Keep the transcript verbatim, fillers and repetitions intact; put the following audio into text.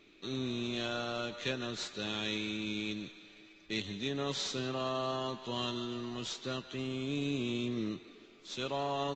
إياك نستعين اهدنا الصراط المستقيم صراط